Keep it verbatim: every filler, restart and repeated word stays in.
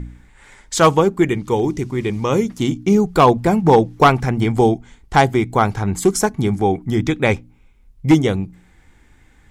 So với quy định cũ thì quy định mới chỉ yêu cầu cán bộ hoàn thành nhiệm vụ thay vì hoàn thành xuất sắc nhiệm vụ như trước đây. Ghi nhận